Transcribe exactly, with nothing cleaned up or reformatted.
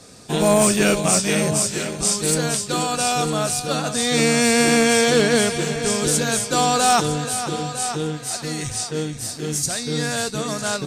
مای منی دوست دارم از قدیم دوست دارم سیدنا